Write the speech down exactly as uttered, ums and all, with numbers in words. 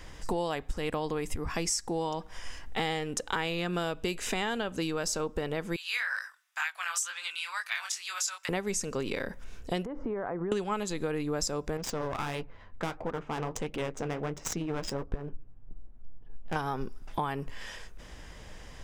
school. I played all the way through high school, and I am a big fan of the U S Open every year. Back when I was living in New York, I went to the U S Open every single year. And this year, I really wanted to go to the U S Open, so I got quarterfinal tickets, and I went to see U S Open um, on